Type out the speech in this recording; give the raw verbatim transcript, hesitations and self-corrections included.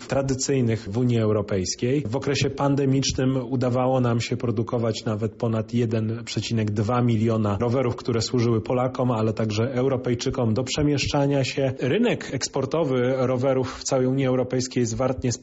tradycyjnych w Unii Europejskiej. W okresie pandemicznym udawało nam się produkować nawet ponad jeden przecinek dwa miliona rowerów, które służyły Polakom, ale także Europejczykom do przemieszczania się. Rynek eksportowy rowerów w całej Unii Europejskiej jest wart niespełna